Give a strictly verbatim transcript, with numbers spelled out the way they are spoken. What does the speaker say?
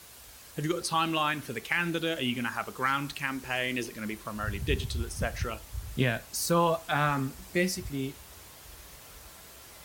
Have you got a timeline for the candidate? Are you going to have a ground campaign? Is it going to be primarily digital, et cetera? Yeah. So um, basically,